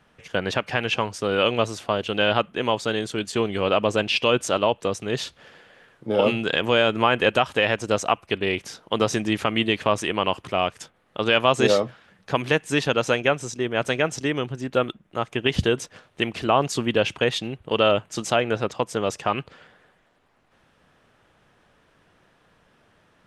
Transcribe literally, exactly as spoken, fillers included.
wegrennen. Ich habe keine Chance. Irgendwas ist falsch. Und er hat immer auf seine Intuition gehört, aber sein Stolz erlaubt das nicht. Ja. Und wo er meint, er dachte, er hätte das abgelegt und dass ihn die Familie quasi immer noch plagt. Also er war sich ja. komplett sicher, dass sein ganzes Leben, er hat sein ganzes Leben im Prinzip danach gerichtet, dem Clan zu widersprechen oder zu zeigen, dass er trotzdem was kann.